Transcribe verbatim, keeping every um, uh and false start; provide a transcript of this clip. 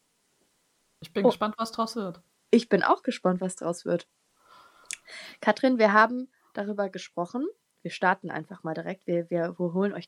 Ich bin oh. gespannt, was draus wird. Ich bin auch gespannt, was draus wird. Katrin, wir haben darüber gesprochen. Wir starten einfach mal direkt. Wir, wir, wir holen euch